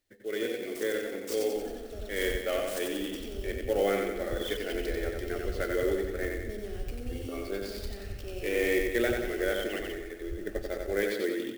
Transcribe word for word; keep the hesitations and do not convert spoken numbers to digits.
por ella, sino que de pronto eh, estabas ahí eh, probando para ver qué salía y al final pues salió algo diferente. Entonces, eh, qué lástima, qué lástima que, que tuviste que pasar por eso y,